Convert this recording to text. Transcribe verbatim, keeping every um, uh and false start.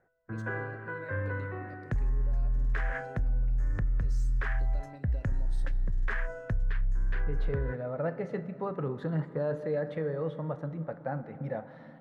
Es como una película porque dura un poco más de una hora. Es totalmente hermoso. Qué chévere, la verdad que ese tipo de producciones que hace H B O son bastante impactantes. Mira,